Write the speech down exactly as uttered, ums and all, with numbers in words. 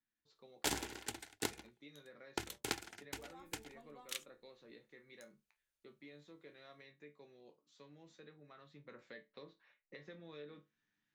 como que entienden de resto. Sin embargo, yo te quería colocar otra cosa, y es que, mira, yo pienso que nuevamente, como somos seres humanos imperfectos, ese modelo